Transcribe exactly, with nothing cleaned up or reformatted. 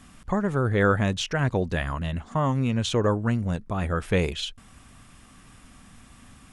Part of her hair had straggled down and hung in a sort of ringlet by her face.